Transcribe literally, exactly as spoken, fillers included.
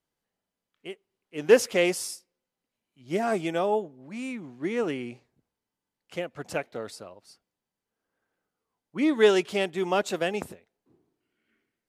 It, in this case, yeah, you know, we really can't protect ourselves. We really can't do much of anything.